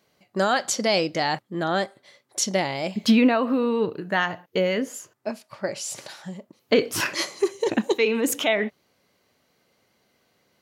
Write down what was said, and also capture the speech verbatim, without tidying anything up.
Not today, Death. Not today. Do you know who that is? Of course not. It's a famous character.